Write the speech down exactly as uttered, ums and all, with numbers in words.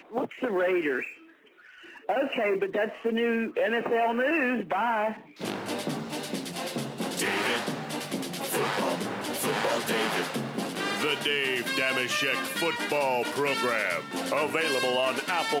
What's the Raiders? Okay, but that's the new N F L news. Bye. David. Football. Football David. The Dave Dameshek Football Program. Available on Apple